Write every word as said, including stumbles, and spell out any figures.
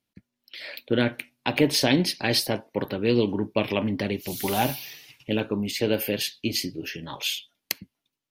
Durant aquests anys ha estat portaveu del Grup Parlamentari Popular en la Comissió d'Afers Institucionals.